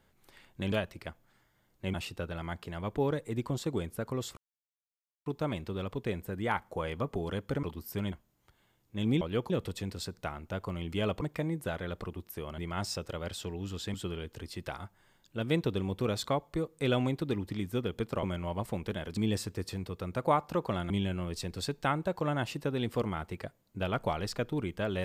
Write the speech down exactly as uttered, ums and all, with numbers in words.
nell'etica, nella nascita della macchina a vapore e di conseguenza con lo sfruttamento della potenza di acqua e vapore per la produzione. Nel milleottocentosettanta, con il via alla meccanizzare la produzione di massa attraverso l'uso semplice dell'elettricità, l'avvento del motore a scoppio e l'aumento dell'utilizzo del petrolio come nuova fonte energetica. millesettecentottantaquattro, con la millenovecentosettanta, con la nascita dell'informatica, dalla quale è scaturita l'era